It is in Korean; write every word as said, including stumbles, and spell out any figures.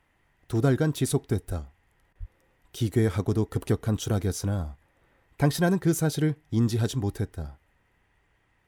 두 달간 지속됐다. 기괴하고도 급격한 추락이었으나 당신아는 그 사실을 인지하지 못했다.